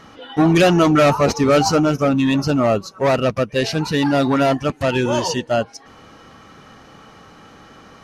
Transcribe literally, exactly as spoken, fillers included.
Un gran nombre de festivals són esdeveniments anuals, o es repeteixen seguint alguna altra periodicitat.